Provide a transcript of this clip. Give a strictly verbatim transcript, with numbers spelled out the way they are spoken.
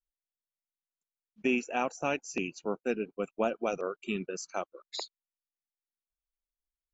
These outside seats were fitted with wet weather canvas covers.